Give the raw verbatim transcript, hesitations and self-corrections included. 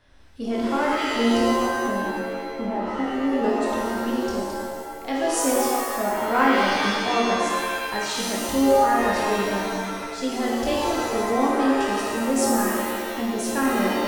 He had hardly greeted Catherine, who had only looked to be greeted, ever since her arrival in August, as she had told Arthur's reader. She had taken a warm interest in this man and his family,